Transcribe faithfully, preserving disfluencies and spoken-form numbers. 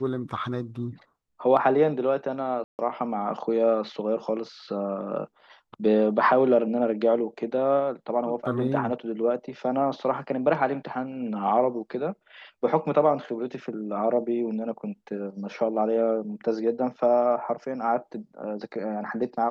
والامتحانات دي؟ هو حاليا دلوقتي انا صراحه مع اخويا الصغير خالص، آه، ب- بحاول ان انا ارجع له كده. طبعا هو في قبل تمام. امتحاناته دلوقتي، فانا الصراحه كان امبارح عليه امتحان عربي وكده. بحكم طبعا خبرتي في العربي وان انا كنت ما شاء الله عليا ممتاز جدا، فحرفيا قعدت آه، ذاك- يعني حليت معاه